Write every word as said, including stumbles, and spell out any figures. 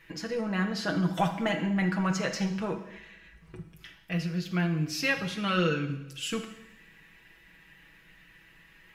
Så er det jo nærmest sådan rockmanden, man kommer til at tænke på. Altså hvis man ser på sådan noget sub